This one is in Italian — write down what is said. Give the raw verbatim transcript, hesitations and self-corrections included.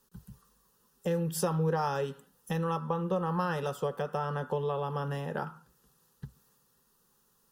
È un samurai e non abbandona mai la sua katana con la lama nera.